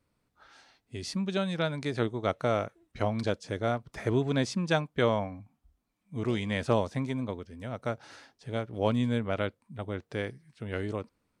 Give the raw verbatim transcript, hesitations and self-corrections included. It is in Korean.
이 심부전이라는 게 결국 아까 병 자체가 대부분의 심장병으로 인해서 생기는 거거든요. 아까 제가 원인을 말하려고 할 때 좀 여유로